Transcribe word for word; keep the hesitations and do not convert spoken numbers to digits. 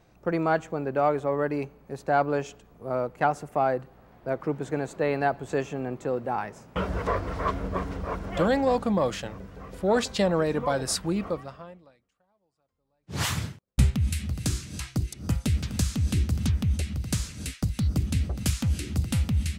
Pretty much when the dog is already established, uh, calcified, that croup is going to stay in that position until it dies. During locomotion, force generated by the sweep of the hind leg travels up the leg.